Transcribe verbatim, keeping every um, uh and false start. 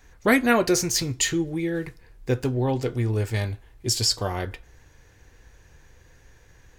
Right now, it doesn't seem too weird that the world that we live in is described